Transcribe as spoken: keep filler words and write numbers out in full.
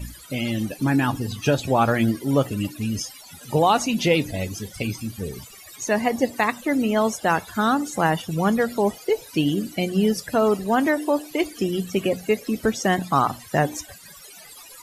and my mouth is just watering looking at these glossy JPEGs of tasty food. So head to factormeals.com slash wonderful50 and use code wonderful fifty to get fifty percent off. That's